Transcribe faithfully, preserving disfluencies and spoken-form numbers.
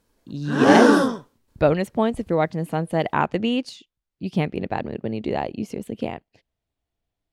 Yes. Bonus points if you're watching the sunset at the beach. You can't be in a bad mood when you do that. You seriously can't.